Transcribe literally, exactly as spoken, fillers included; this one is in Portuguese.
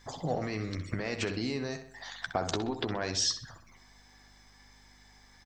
Homem médio ali, né? Adulto, mas